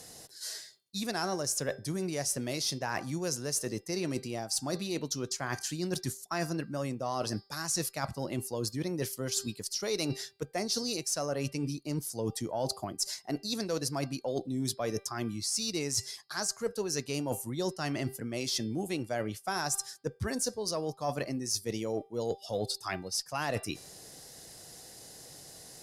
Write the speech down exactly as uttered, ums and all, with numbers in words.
Even analysts are doing the estimation that U S-listed Ethereum E T Fs might be able to attract three hundred to five hundred million dollars in passive capital inflows during their first week of trading, potentially accelerating the inflow to altcoins. And even though this might be old news by the time you see this, as crypto is a game of real-time information moving very fast, the principles I will cover in this video will hold timeless clarity.